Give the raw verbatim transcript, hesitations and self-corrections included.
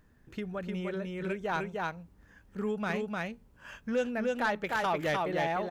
พิมพ์วันนี้หรือยังรู้ไหมรู้ไหมเรื่องนั้นกลายเป็นข่าวใหญ่ไปแล้ว